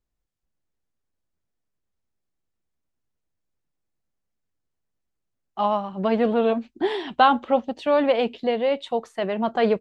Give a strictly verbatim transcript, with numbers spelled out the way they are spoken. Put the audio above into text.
Ah, bayılırım. Ben profiterol ve ekleri çok severim. Hatta